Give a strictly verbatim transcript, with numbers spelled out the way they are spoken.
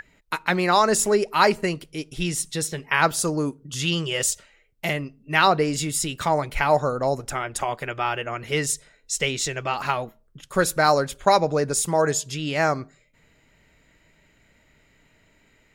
I mean, honestly, I think it, he's just an absolute genius. And nowadays you see Colin Cowherd all the time talking about it on his station about how Chris Ballard's probably the smartest G M